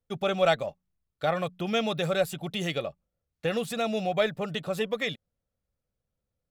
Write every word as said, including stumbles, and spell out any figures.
ଉପରେ ମୋ ରାଗ, କାରଣ ତୁମେ ମୋ ଦେହରେ ଆସି କୁଟି ହେଇଗଲ, ତେଣୁ ସିନା ମୁଁ ମୋବାଇଲ୍ ଫୋନ୍‌ଟି ଖସେଇ ପକେଇଲି।